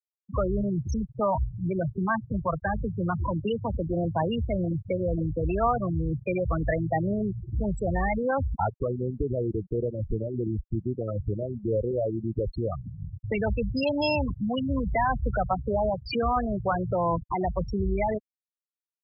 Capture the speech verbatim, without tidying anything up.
Hoy un inciso de los más importantes y más complejos que tiene el país, el Ministerio del Interior, un ministerio con treinta mil funcionarios. Actualmente es la directora nacional del Instituto Nacional de Rehabilitación. Pero que tiene muy limitada su capacidad de acción en cuanto a la posibilidad de